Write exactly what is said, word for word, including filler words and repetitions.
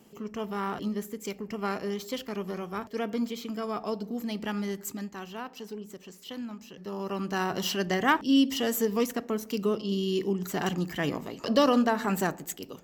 kluczowa inwestycja, kluczowa ścieżka rowerowa, która będzie sięgała od głównej bramy cmentarza przez ulicę Przestrzenną do ronda Schroedera i przez Wojska Polskiego i ulicę Armii Krajowej do ronda Hanzeatyckiego.